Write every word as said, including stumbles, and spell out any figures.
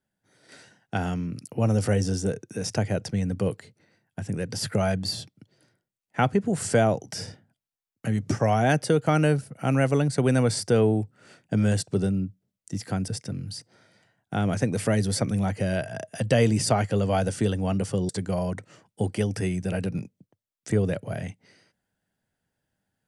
Um, one of the phrases that, that stuck out to me in the book, I think that describes how people felt maybe prior to a kind of unraveling. So when they were still immersed within these kind of systems. Um, I think the phrase was something like a, a daily cycle of either feeling wonderful to God or guilty that I didn't feel that way.